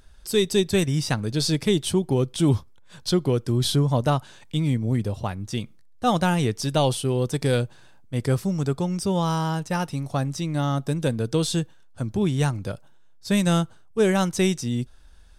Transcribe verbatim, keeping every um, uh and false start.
最最最理想的就是可以出国住、出国读书，到英语母语的环境。但我当然也知道说，这个每个父母的工作啊、家庭环境啊等等的都是很不一样的。所以呢，为了让这一集